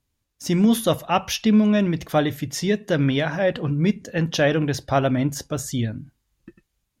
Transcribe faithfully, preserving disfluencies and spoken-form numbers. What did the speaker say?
Sie muss auf Abstimmungen mit qualifizierter Mehrheit und Mitentscheidung des Parlaments basieren.